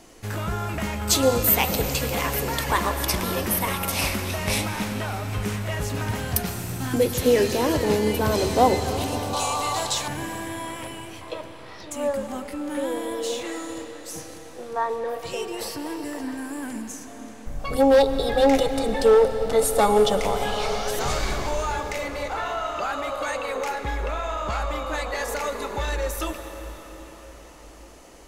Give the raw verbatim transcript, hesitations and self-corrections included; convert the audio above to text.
June second, two thousand twelve to be exact. Material gatherings on a boat. It will be We may even get to do the Soulja Boy.